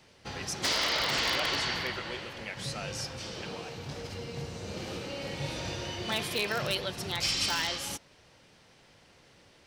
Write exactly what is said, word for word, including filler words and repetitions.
basis. What is your favorite weightlifting exercise and why? My favorite weightlifting exercise